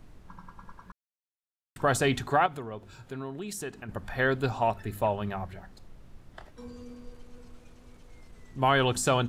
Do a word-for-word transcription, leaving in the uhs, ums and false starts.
Press A to grab the rope, then release it and prepare the hotly falling object. Mario looks so